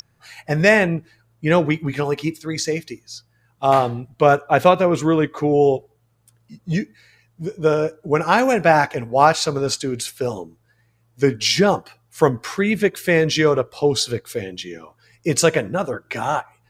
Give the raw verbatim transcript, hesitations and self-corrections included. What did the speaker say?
And then, you know, we, we can only keep three safeties. Um, but I thought that was really cool. You, the, the when I went back and watched some of this dude's film, the jump from pre-Vic Fangio to post-Vic Fangio, it's like another guy.